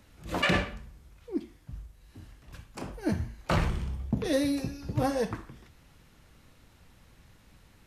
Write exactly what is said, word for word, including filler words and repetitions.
Hey, what?